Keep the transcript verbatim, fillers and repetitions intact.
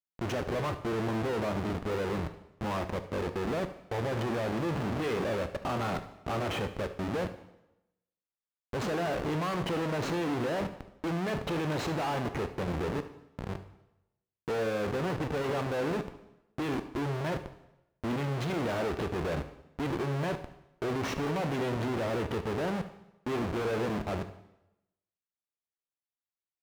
kucaklamak durumunda olan büyüklerin muhataplarıdırlar. Babacılarlı değil, evet, ana, ana şefkatlidir. Mesela imam kelimesi ile ümmet kelimesi de aynı köktendedir. Ee, demek ki peygamberlik bir ümmet bilinciyle hareket eden, bir ümmet oluşturma bilinciyle hareket eden bir görevin adı.